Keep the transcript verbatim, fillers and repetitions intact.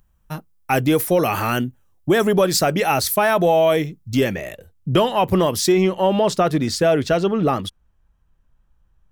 I dey follow hand wey everybody sabi as Fireboy D M L don open up say he almost start to dey sell rechargeable lamps